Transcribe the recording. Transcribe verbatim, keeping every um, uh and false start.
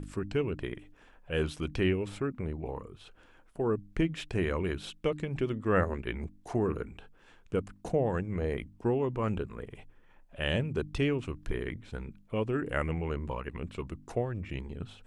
fertility, as the tail certainly was, for a pig's tail is stuck into the ground in Courland, that the corn may grow abundantly, and the tails of pigs and other animal embodiments of the corn genius